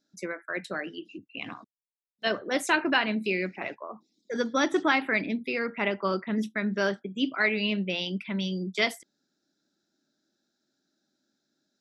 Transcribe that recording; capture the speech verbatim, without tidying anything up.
to refer to our YouTube channel. So let's talk about inferior pedicle. So the blood supply for an inferior pedicle comes from both the deep artery and vein coming just